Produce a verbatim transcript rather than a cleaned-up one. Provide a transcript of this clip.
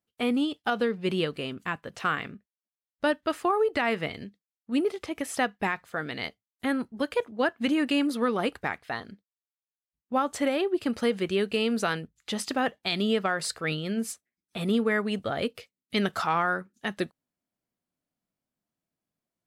any other video game at the time. But before we dive in, we need to take a step back for a minute and look at what video games were like back then. While today we can play video games on just about any of our screens, anywhere we'd like, in the car, at the